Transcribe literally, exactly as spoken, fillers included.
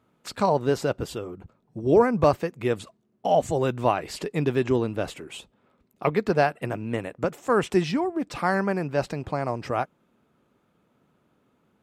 Let's call this episode, Warren Buffett Gives Awful Advice to Individual Investors. I'll get to that in a minute, but first, is your retirement investing plan on track?